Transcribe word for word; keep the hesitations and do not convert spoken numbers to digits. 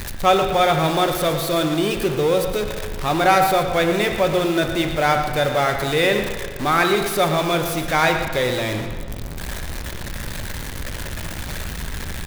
स्थल पर हमर सबसँ नीक दोस्त हमरासँ पहिने पदोन्नति प्राप्त करबाक लेल मालिकसँ हमर शिकायत कयलनि।